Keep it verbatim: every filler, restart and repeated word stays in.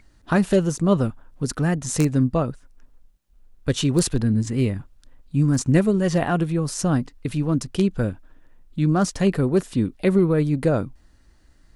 Highfeather's mother was glad to see them both, but she whispered in his ear, "You must never let her out of your sight if you want to keep her. You must take her with you everywhere you go."